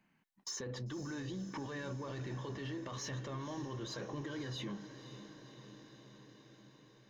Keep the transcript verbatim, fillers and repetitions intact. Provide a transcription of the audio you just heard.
Cette double vie pourrait avoir été protégée par certains membres de sa congrégation.